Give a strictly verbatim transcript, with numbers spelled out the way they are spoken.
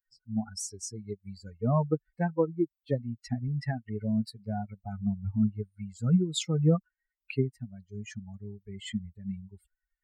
مؤسسه ویزایاب درباره جدیدترین تغییرات در برنامه‌های ویزای استرالیا که توجه شما رو به شنیدن این گفت.